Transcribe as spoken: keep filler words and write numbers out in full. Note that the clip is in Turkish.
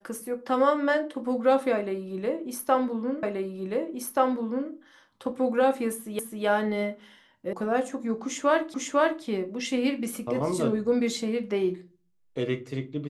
alakası yok. Tamamen topografya ile ilgili. İstanbul'un ile ilgili. İstanbul'un topografyası yani e, o kadar çok yokuş var ki, yokuş var ki bu şehir bisiklet Tamam için da uygun bir şehir değil. elektrikli